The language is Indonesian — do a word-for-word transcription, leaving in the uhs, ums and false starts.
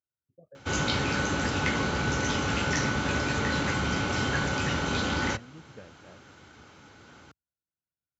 Ini juga ada.